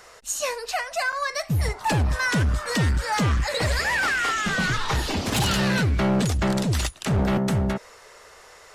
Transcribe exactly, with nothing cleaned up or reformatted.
想尝尝我的子弹吗，哥哥？